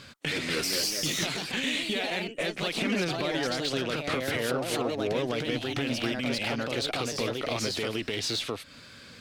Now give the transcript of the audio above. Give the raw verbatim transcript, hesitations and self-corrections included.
yeah, yeah, and, and, and like him and his buddy are actually like prepared for war. Like they've been reading the Anarchist Cookbook on a daily basis for